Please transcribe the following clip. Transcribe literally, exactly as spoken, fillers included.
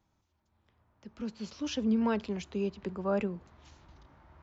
ты просто слушай внимательно что я тебе говорю